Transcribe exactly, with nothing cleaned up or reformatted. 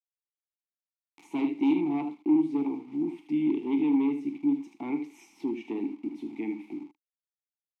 Seitdem hat unser Mufti regelmäßig mit Angstzuständen zu kämpfen.